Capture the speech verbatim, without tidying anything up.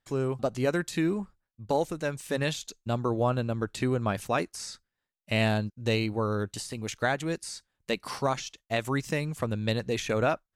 flew. But the other two, both of them finished number one and number two in my flights, and they were distinguished graduates. They crushed everything from the minute they showed up.